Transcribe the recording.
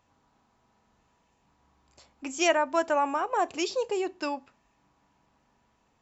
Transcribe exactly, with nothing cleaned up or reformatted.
где работала мама отличника youtube